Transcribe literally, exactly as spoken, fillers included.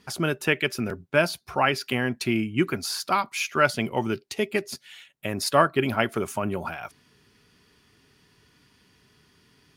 last minute tickets and their best price guarantee, you can stop stressing over the tickets and start getting hyped for the fun you'll have.